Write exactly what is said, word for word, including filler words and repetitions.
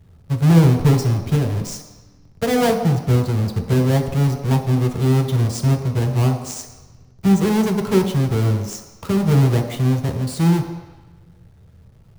of no imposing appearance. But I like these buildings with their rafters blackened with age and the smoke of their hearts. These inns of the coaching birds, crumbling erections that will soon